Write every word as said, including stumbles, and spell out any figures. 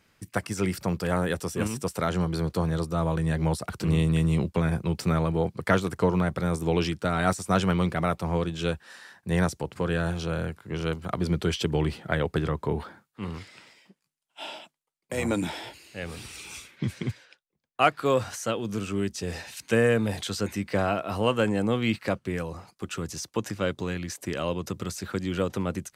taký zlý v tomto. Ja, ja, to, mm-hmm. ja si to strážim, aby sme toho nerozdávali nejak moc, ak to nie, nie, nie je úplne nutné, lebo každá koruna je pre nás dôležitá a ja sa snažím aj mojim kamarátom hovoriť, že nech nás podporia, že, že aby sme tu ešte boli aj o päť rokov. Mm-hmm. Amen. Amen. Ako sa udržujete v téme, čo sa týka hľadania nových kapiel? Počúvate Spotify playlisty, alebo to proste chodí už automaticky